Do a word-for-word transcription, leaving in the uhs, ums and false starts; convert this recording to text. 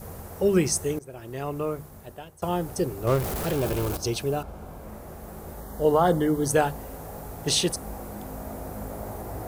All these things that I now know, at that time, didn't know. I didn't have anyone to teach me that. All I knew was that this shit's